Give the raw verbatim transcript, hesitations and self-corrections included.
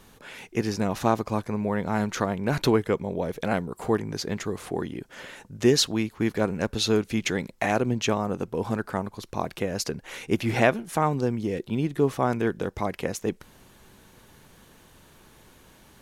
It is now five o'clock in the morning. I am trying not to wake up my wife, and I'm recording this intro for you. This week, we've got an episode featuring Adam and John of the Bowhunter Chronicles podcast, and if you haven't found them yet, you need to go find their, their podcast. They